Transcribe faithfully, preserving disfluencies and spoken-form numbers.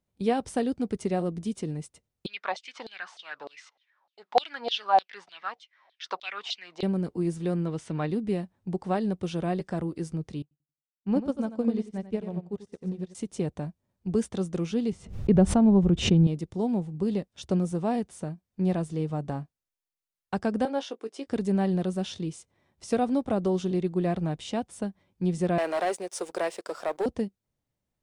Я абсолютно потеряла бдительность и непростительно расслабилась, упорно не желая признавать, что порочные демоны уязвленного самолюбия буквально пожирали кору изнутри. Мы познакомились на первом курсе университета, быстро сдружились и до самого вручения дипломов были, что называется, не разлей вода. А когда наши пути кардинально разошлись, все равно продолжили регулярно общаться, невзирая на разницу в графиках работы